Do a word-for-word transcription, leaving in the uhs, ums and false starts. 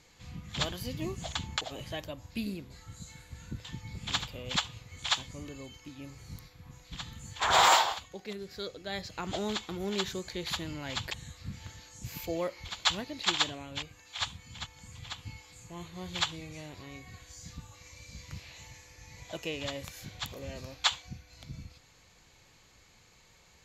What does it do? Oh, it's like a beam. Okay, like a little beam. Okay, so guys, I'm on. I'm only showcasing like four. Why can't you get out of my way? Why can't you get out of my way? Okay, guys, whatever.